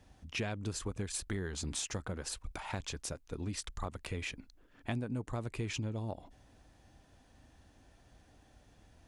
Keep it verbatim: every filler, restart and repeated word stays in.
jabbed us with their spears and struck at us with the hatchets at the least provocation, and at no provocation at all.